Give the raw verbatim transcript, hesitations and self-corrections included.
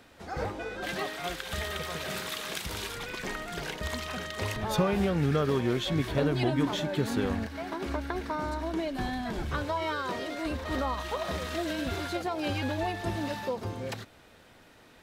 서인영 누나도 열심히 캔을 목욕시켰어요. 처음에는 아가야 이거 이쁘다. 어, 세상에 얘 너무 이쁘게 생겼어.